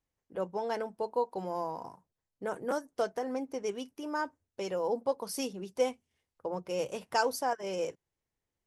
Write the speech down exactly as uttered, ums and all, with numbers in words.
lo pongan un poco como, no, no totalmente de víctima, pero un poco sí, ¿viste? Como que es causa de,